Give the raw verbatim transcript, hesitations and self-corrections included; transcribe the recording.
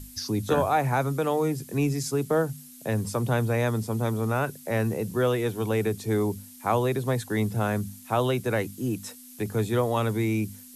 sleeper. So I haven't been always an easy sleeper, and sometimes I am and sometimes I'm not. And it really is related to how late is my screen time, how late did I eat, because you don't want to be